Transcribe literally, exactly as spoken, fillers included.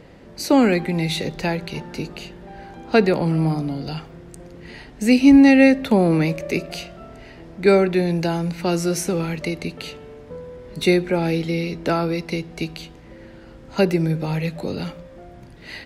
Sonra güneşe terk ettik, hadi orman ola. Zihinlere tohum ektik, gördüğünden fazlası var dedik. Cebrail'i davet ettik, hadi mübarek ola.